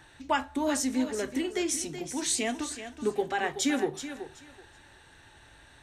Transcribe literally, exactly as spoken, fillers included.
quatorze vírgula trinta e cinco por cento no comparativo.